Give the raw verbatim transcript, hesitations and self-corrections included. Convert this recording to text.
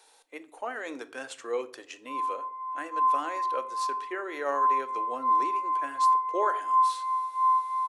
Inquiring the best road to Geneva, I am advised of the superiority of the one leading past the poorhouse.